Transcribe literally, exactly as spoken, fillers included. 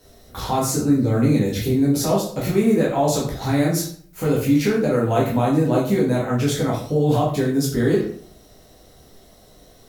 constantly learning and educating themselves, a community that also plans for the future, that are like-minded like you and that are just going to hold up during this period.